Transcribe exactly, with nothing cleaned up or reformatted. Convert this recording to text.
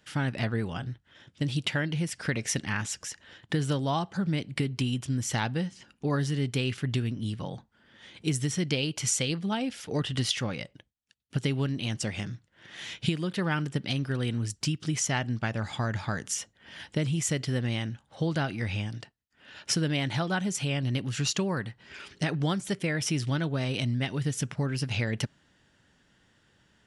in front of everyone. Then he turned to his critics and asks, "Does the law permit good deeds on the Sabbath, or is it a day for doing evil? Is this a day to save life or to destroy it?" But they wouldn't answer him. He looked around at them angrily and was deeply saddened by their hard hearts. Then he said to the man, "Hold out your hand." So the man held out his hand, and it was restored. At once the Pharisees went away and met with the supporters of Herod to